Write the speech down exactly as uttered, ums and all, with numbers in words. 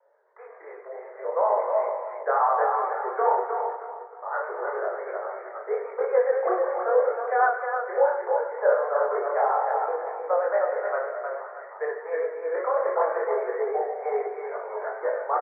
perché le cose quante volte